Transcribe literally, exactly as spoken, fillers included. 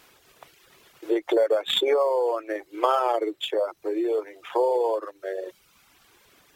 declaraciones, marchas, pedidos de informe,